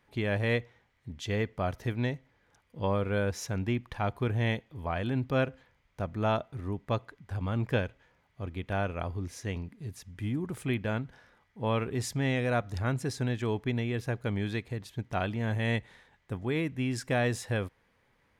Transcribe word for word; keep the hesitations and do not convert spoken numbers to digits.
किया है जय पार्थिव ने और संदीप ठाकुर हैं वायलिन पर, तबला रूपक धमानकर और guitar Rahul Singh. It's beautifully done. और इसमें अगर आप ध्यान से सुने जो ओ पी नैयर साहब का म्यूज़िक है जिसमें तालियां हैं, the way these guys have